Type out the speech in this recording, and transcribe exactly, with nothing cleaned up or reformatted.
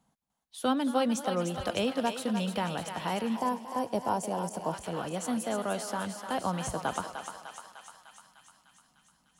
Suomen Voimisteluliitto ei hyväksy minkäänlaista häirintää tai epäasiallista kohtelua jäsenseuroissaan tai omissa tapahtumissaan.